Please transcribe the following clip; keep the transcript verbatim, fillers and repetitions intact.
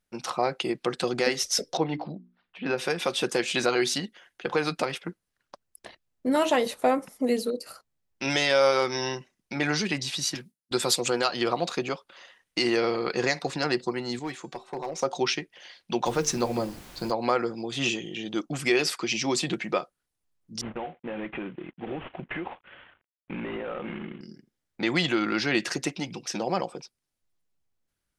Track et Poltergeist, premier coup, tu les as fait, enfin tu, as- tu les as réussi, puis après les autres t'arrives plus. Non, j'arrive pas, les autres. Mais, euh, mais le jeu il est difficile, de façon générale, il est vraiment très dur. Et, euh, et rien que pour finir les premiers niveaux, il faut parfois vraiment s'accrocher. Donc en fait c'est normal, hein. C'est normal, moi aussi j'ai j'ai de ouf galères, sauf que j'y joue aussi depuis bah, dix ans, mais avec euh, des grosses coupures. Mais, euh, mais oui, le, le jeu il est très technique, donc c'est normal en fait.